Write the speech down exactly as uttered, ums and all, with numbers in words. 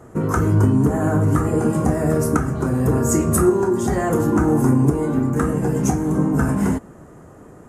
Creeping out late past night, but I see two shadows moving in your bedroom.